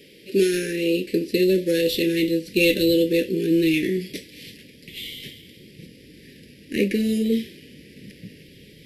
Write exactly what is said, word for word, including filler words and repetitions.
my concealer brush and I just get a little bit on there. I go